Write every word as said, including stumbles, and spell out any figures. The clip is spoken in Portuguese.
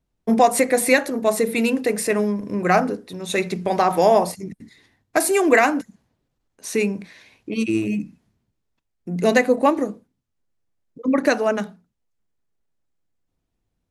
Não pode ser cacete, não pode ser fininho, tem que ser um, um grande, não sei, tipo pão da avó, assim. Assim, um grande, sim. E onde é que eu compro? No Mercadona.